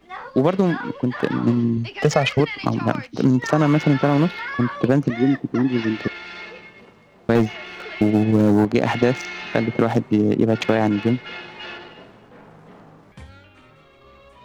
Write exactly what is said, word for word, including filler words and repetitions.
وبرضه كنت من تسع شهور أو لأ مش من سنة مثلًا سنة ونُص كنت بانزل gym كنت بانزل بانتظام كويس و وجه أحداث خلّت الواحد ي يبعد شوية عن الgym.